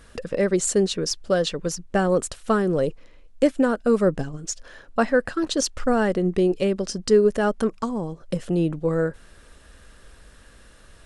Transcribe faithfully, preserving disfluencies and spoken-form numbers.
of every sensuous pleasure was balanced finely, if not overbalanced, by her conscious pride in being able to do without them all, if need were.